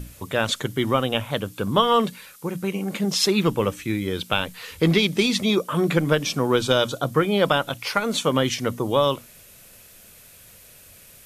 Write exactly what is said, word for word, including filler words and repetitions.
Well, gas could be running ahead of demand would have been inconceivable a few years back. Indeed, these new unconventional reserves are bringing about a transformation of the world